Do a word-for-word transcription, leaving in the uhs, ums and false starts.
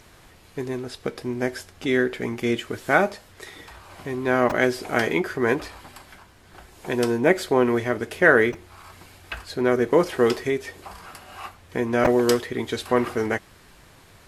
And then let's put the next gear to engage with that. And now as I increment, and then the next one we have the carry, so now they both rotate, and now we're rotating just one for the next.